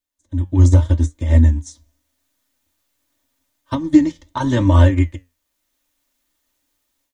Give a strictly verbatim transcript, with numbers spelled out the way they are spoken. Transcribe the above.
eine Ursache des Gähnens. Haben wir nicht alle mal gegessen?